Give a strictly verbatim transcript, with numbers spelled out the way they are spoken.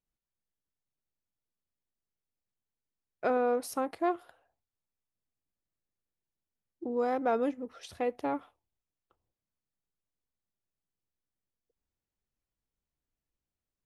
Euh, cinq heures? Ouais, bah moi je me couche très tard.